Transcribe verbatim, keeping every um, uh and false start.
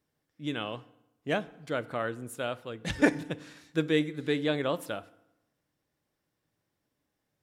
you know, yeah, drive cars and stuff, like the, the big, the big young adult stuff.